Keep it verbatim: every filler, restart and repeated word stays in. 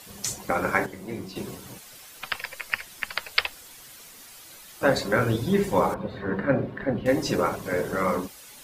长得还挺硬气的。带什么样的衣服啊？就是看看天气吧。对，然后